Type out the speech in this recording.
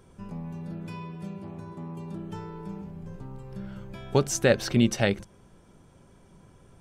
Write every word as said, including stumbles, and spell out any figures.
What steps can you take